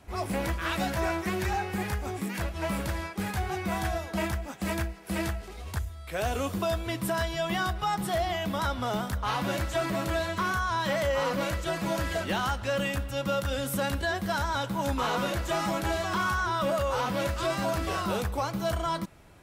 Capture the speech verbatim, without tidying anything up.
ከሩቅ በሚታየው ያባቴ ማማ አበጀኩረ አይ አበጀኩረ ያገሬን ጥበብ ሰንደቅ አቁማ አበጀኩረ አዎ አበጀኩረ እንኳን ጠራ